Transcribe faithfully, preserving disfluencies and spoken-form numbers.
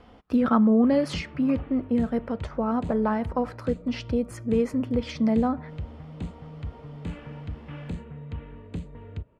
Die Ramones spielten ihr Repertoire bei Live-Auftritten stets wesentlich schneller